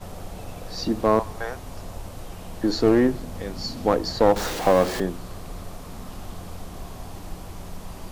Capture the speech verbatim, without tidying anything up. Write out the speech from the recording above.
Sebamed, Eucerin and White Soft Paraffin.